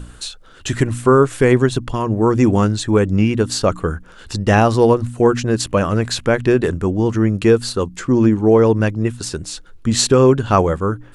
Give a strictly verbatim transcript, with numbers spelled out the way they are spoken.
to confer favors upon worthy ones who had need of succor, to dazzle unfortunates by unexpected and bewildering gifts of truly royal magnificence, bestowed, however,